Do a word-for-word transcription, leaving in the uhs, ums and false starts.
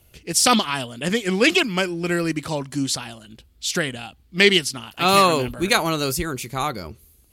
It's some island. I think Lincoln might literally be called Goose Island, straight up. Maybe it's not. I oh, can't remember. We got one of those here in Chicago.